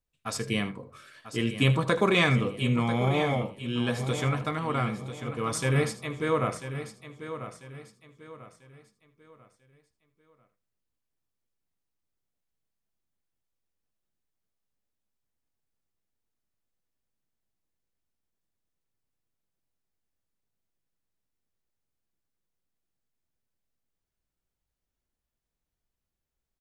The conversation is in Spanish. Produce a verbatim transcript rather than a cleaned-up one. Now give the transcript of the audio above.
hace tiempo. El tiempo está corriendo y no, la situación no está mejorando. Lo que va a hacer es empeorar.